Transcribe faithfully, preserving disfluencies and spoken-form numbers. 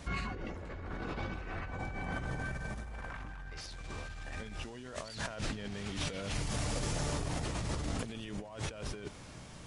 Enjoy your unhappy ending, he said. And then you watch as it